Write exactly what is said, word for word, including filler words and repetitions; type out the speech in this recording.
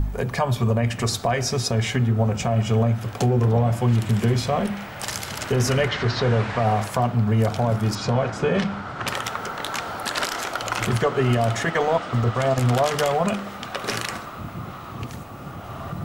It comes with an extra spacer, so should you want to change the length of pull of the rifle, you can do so. There's an extra set of uh, front and rear high-vis sights there. You've got the uh, trigger lock with the Browning logo on it.